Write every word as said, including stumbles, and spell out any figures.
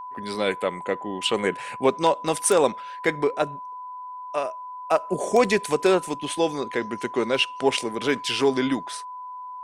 не знаю, там, как у Шанель. Вот, но, но в целом, как бы от, а, а, уходит вот этот вот условно, как бы такой, знаешь, пошлое выражение, тяжелый люкс.